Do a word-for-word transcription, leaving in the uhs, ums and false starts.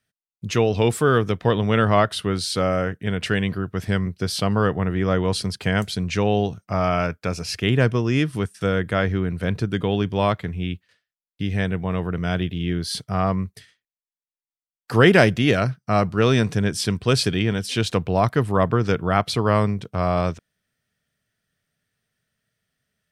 Joel Hofer of the Portland Winterhawks was uh, in a training group with him this summer at one of Eli Wilson's camps. And Joel uh, does a skate, I believe, with the guy who invented the goalie block. And he he handed one over to Maddie to use. Um, great idea. Uh, brilliant in its simplicity. And it's just a block of rubber that wraps around uh,